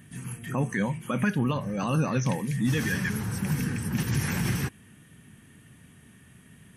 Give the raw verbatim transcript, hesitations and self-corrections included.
가볼게요. 말파이트 올라, 아래서, 아래서, 이 렙이야, 이 렙.